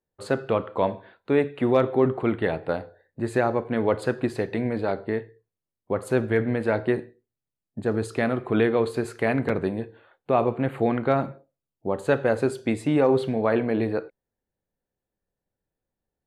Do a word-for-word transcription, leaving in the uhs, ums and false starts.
WhatsApp dot com तो एक Q R code खुल के आता है, जिसे आप अपने व्हाट्सएप की सेटिंग में जाके व्हाट्सएप वेब में जाके जब स्कैनर खुलेगा उससे स्कैन कर देंगे तो आप अपने फ़ोन का WhatsApp S S P C या उस मोबाइल में ले जा